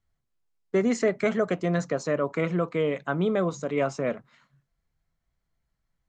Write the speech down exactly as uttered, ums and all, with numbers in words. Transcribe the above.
te dice qué es lo que tienes que hacer o qué es lo que a mí me gustaría hacer.